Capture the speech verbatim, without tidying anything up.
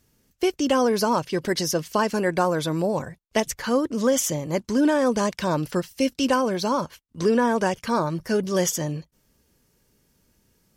fifty dollars off your purchase of five hundred dollars or more. That's code LISTEN at Blue Nile dot com for fifty dollars off. Blue Nile dot com, code LISTEN.